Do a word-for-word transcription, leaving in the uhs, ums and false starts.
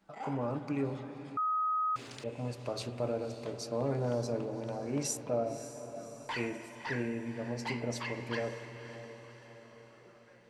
como amplio, había como espacio para las personas, había buena vista, eh, eh, digamos que el transporte era